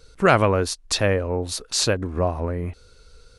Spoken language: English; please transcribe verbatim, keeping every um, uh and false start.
"Traveller's tales," said Raleigh.